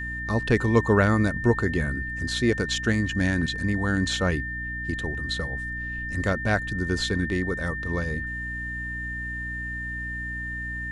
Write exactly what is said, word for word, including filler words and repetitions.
"I'll take a look around that brook again and see if that strange man is anywhere in sight," he told himself, and got back to the vicinity without delay.